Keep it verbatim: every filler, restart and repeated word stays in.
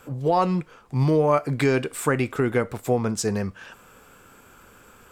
one more good Freddy Krueger performance in him.